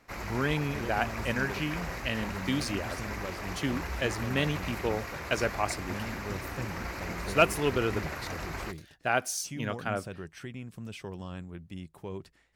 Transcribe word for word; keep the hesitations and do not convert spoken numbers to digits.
bring that energy and enthusiasm to as many people as I possibly can. So that's a little bit of the backstory. That's, Hugh you know, Morton kind of said retreating from the shoreline would be, quote,